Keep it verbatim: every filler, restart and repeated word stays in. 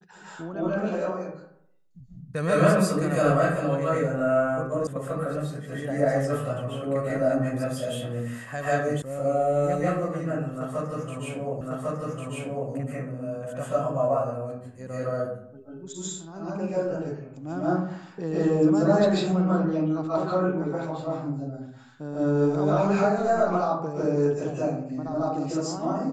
ولا انت ايه رايك؟ تمام يا تمام يا صديقي، صديقي، انا انا معاك في الموضوع. والله انا برضو برضه بفكر بفكر نفس نفس الفكره دي، التفكير، عايز عايز افتح افتح مشروع مشروع كده، كده ابني ابني بنفسي بنفسي عشان عشان حابب. حابب. فيلا فيلا بينا بينا نخطط نخطط لمشروع لمشروع ونخطط ونخطط لمشروع لمشروع وممكن وممكن آه، نفتحه نفتحه مع مع بعض بعض انا انا وانت. وانت. ايه ايه رايك؟ رايك؟ طيب بص، انا عندي انا عندي كذا كذا فكره. فكره. تمام. تمام. إيه، من إيه، من زمان زمان يا باشا هم ال- يعني يعني الافكار الافكار المربحه المربحه بصراحه بصراحه من زمان. آه، آه، اول اول حاجه حاجه ملعب ملعب آه، آه، ترتان، ترتان، يعني يعني ملعب ملعب كده كده صناعي. صناعي.